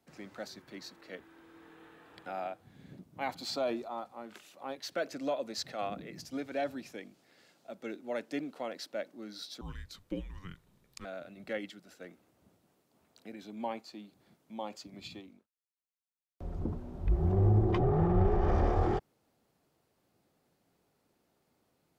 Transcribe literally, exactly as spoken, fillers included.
The impressive piece of kit. Uh, I have to say, I, I've, I expected a lot of this car. It's delivered everything, uh, but what I didn't quite expect was to really to bond with it uh, and engage with the thing. It is a mighty, mighty machine.